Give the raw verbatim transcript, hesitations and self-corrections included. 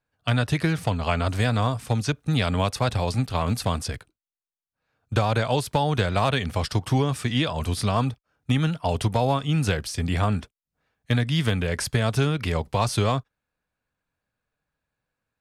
Ein Artikel von Reinhard Werner vom siebten Januar zweitausenddreiundzwanzig. Da der Ausbau der Ladeinfrastruktur für E-Autos lahmt, nehmen Autobauer ihn selbst in die Hand. Energiewende-Experte Georg Brasseur